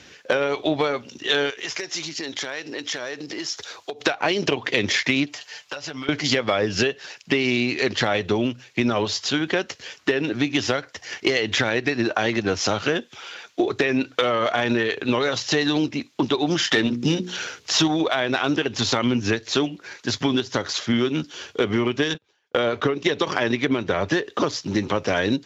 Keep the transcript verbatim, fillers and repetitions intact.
Äh, aber äh, es letztlich ist entscheidend, entscheidend ist, ob der Eindruck entsteht, dass er möglicherweise die Entscheidung hinauszögert. Denn, wie gesagt, er entscheidet in eigener Sache. Denn äh, eine Neuauszählung, die unter Umständen zu einer anderen Zusammensetzung des Bundestags führen äh, würde, äh, könnte ja doch einige Mandate kosten den Parteien.